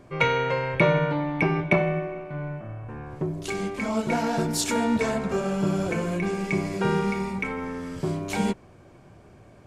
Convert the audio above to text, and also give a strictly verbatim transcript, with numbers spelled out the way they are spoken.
Keep your lamps trimmed and burning.